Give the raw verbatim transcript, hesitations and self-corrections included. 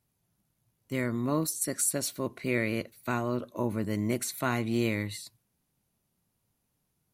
Their most successful period followed over the next five years.